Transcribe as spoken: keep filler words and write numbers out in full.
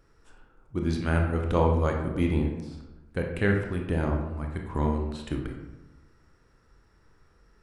with his manner of dog-like obedience, got carefully down like a crone stooping.